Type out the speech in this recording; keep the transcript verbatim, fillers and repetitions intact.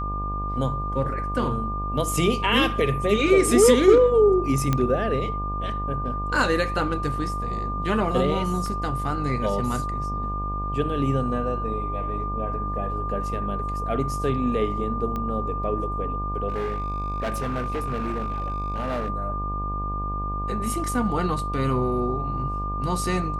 No. Correcto. No, sí. Ah, perfecto. Sí, sí, sí. Uh-huh. Y sin dudar, ¿eh? Ah, directamente fuiste. Yo la verdad no, no soy tan fan de García Márquez. Yo no he leído nada de Gar- Gar- Gar- García Márquez. Ahorita estoy leyendo uno de Paulo Coelho, pero de García Márquez no he leído nada. Nada de nada. Dicen que están buenos, pero no sé,